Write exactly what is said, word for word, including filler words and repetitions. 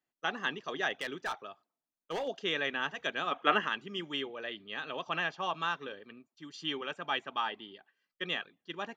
ร้านอาหารที่เขาใหญ่แกรู้จักเหรอเราว่าโอเคเลยนะ ถ้าเกิดว่าแบบร้านอาหารที่มีวิวอะไรอย่างเงี้ยเราว่าเขาน่าจะชอบมากเลย มันชิลๆแล้วสบายๆดีอะก็เนี่ยคิดว่าถ้า